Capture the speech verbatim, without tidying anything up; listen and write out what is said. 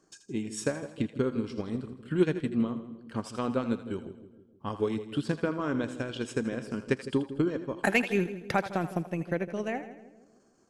et ils savent qu'ils peuvent nous joindre plus rapidement qu'en se rendant à notre bureau. Envoyez tout simplement un message S M S, un texto, peu importe. I think you touched on something critical there.